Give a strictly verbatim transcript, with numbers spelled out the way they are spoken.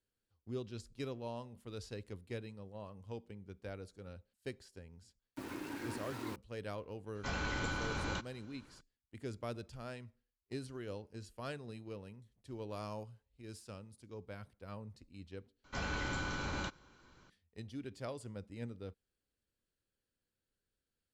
we'll just get along for the sake of getting along, hoping that that is going to fix things. This argument played out over the course of many weeks, because by the time Israel is finally willing to allow his sons to go back down to Egypt, and Judah tells him at the end of the